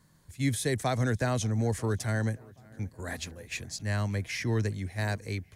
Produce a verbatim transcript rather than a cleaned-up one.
If you've saved five hundred thousand dollars or more for retirement, congratulations. Now make sure that you have a